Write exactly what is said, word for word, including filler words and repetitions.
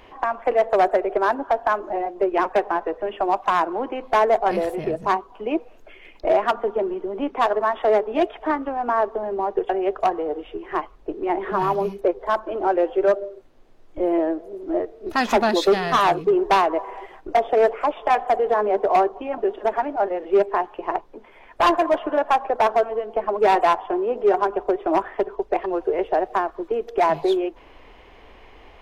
خیلی از صحبتایی که من می‌خواستم بگم خدمتتون شما فرمودید. بله آلرژی فصلی همونطور که میدونید تقریبا شاید یک پنجم مردم ما دچار یک آلرژی هستیم، یعنی هممون به تبع این آلرژی رو تجربه کردیم. بله و شاید هشت درصد جمعیت عادی دچار همین آلرژی فصلی هستیم. به هر حال با شروع فصل بهار میدونید که همون گرد افشانی گیاهان که خود شما خیلی خوب به هم موضوع اشاره فرمودید، گرده یک